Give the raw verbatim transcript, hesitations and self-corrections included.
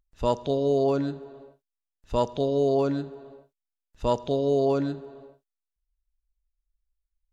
فطول فطول فطول